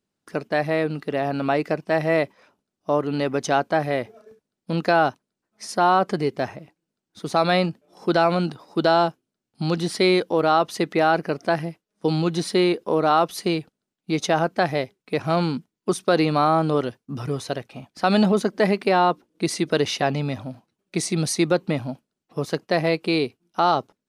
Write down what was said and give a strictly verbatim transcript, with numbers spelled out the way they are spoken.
کرتا ہے، ان کی رہنمائی کرتا ہے اور انہیں بچاتا ہے، ان کا ساتھ دیتا ہے۔ سو سامعین، خداوند خدا مجھ سے اور آپ سے پیار کرتا ہے۔ وہ مجھ سے اور آپ سے یہ چاہتا ہے کہ ہم اس پر ایمان اور بھروسہ رکھیں۔ سامعین، ہو سکتا ہے کہ آپ کسی پریشانی میں ہوں، کسی مصیبت میں ہوں، ہو سکتا ہے کہ آپ